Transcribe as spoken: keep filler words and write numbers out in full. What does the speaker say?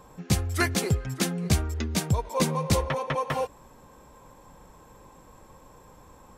Tricky. Tricky. Up, up, up, up, up, up, up.